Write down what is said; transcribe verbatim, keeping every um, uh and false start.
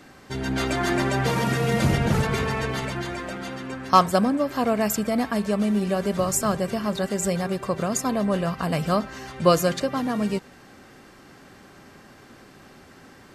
همزمان با فرارسیدن ایام میلاد با سعادت حضرت زینب کبری سلام الله علیها، بازارچه برنامه